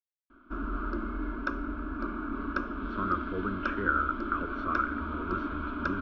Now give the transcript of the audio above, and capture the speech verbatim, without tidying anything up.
It's on a folding chair outside while listening to music.